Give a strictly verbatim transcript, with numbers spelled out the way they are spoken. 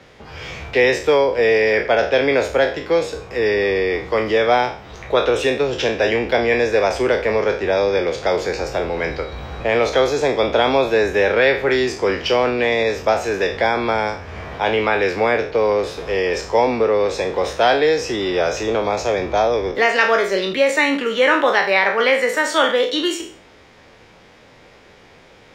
Que esto, eh, para términos prácticos, eh, conlleva cuatrocientos ochenta y uno camiones de basura que hemos retirado de los cauces hasta el momento. En los cauces encontramos desde refris, colchones, bases de cama, animales muertos, eh, escombros en costales y así nomás aventado. Las labores de limpieza incluyeron poda de árboles, desasolve y visita